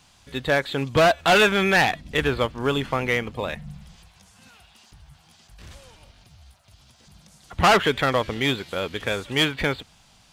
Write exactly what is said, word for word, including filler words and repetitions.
detection, but other than that, it is a really fun game to play. I probably should turn off the music though, because music tends to